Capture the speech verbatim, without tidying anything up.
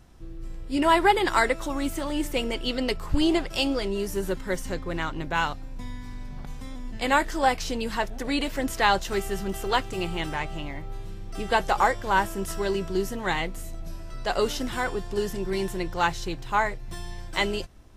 You know, I read an article recently saying that even the Queen of England uses a purse hook when out and about. In our collection, you have three different style choices when selecting a handbag hanger. You've got the art glass in swirly blues and reds, the ocean heart with blues and greens and a glass-shaped heart, and the